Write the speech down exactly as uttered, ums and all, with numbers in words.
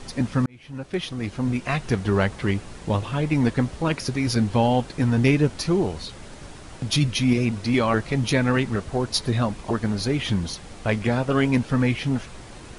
information efficiently from the Active Directory, while hiding the complexities involved in the native tools. G G A D R can generate reports to help organizations by gathering information